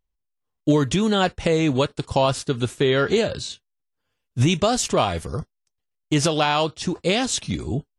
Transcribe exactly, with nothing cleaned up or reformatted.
or do not pay what the cost of the fare is, the bus driver is allowed to ask you